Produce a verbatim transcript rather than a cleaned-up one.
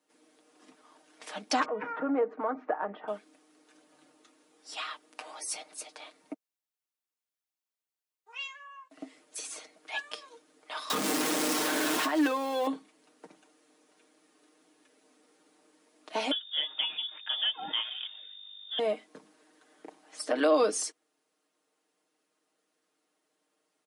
Von da aus tun wir jetzt Monster anschauen. Ja, wo sind sie denn? Sie sind weg. Noch. Hallo. Hey. Hey. Was ist da los?